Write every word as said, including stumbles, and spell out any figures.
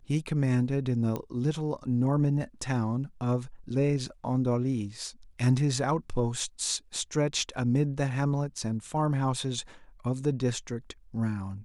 He commanded in the little Norman town of Les Andelys, and his outposts stretched amid the hamlets and farmhouses of the district round.